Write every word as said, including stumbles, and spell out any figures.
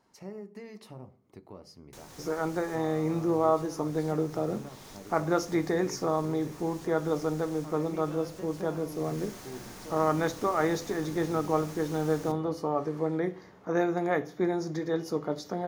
새들처럼 듣고 왔습니다. అంటే హిందూ అది సంథింగ్ అడుగుతారు. అడ్రస్ డీటెయిల్స్, మీ పూర్తి అడ్రస్ అంటే మీ ప్రజెంట్ అడ్రస్ పూర్తి అడ్రస్ ఇవ్వండి. నెక్స్ట్ హైయెస్ట్ ఎడ్యుకేషనల్ క్వాలిఫికేషన్ ఏదైతే ఉందో సో అది ఇవ్వండి. అదేవిధంగా ఎక్స్పీరియన్స్ డీటెయిల్స్ ఖచ్చితంగా